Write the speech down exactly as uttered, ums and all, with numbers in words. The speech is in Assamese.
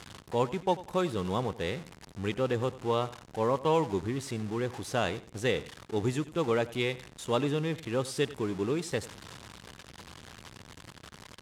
কৰ্তৃপক্ষই জনোৱা মতে, মৃতদেহত পোৱা কৰতৰ গভীৰ চিনবোৰে সূচায় যে অভিযুক্তগৰাকীয়ে ছোৱালীজনীৰ শিৰশ্ছেদ কৰিবলৈ চেষ্টা